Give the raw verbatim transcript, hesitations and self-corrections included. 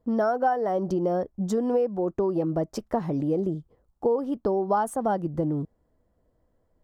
ನಾಗಾಲ್ಯಾಂಡಿನ ಜುನ್ವೆಬೋಟೋ ಎಂಬ ಚಿಕ್ಕ ಹಳ್ಳಿಯಲ್ಲಿ ಕೋಹಿತೋ ವಾಸವಾಗಿದ್ದನು.